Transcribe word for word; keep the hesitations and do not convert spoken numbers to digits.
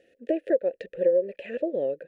They forgot to put her in the catalog.